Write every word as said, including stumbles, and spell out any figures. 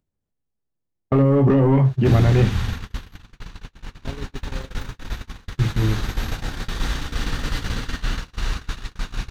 Halo bro, gimana nih? Halo juga. Mhm.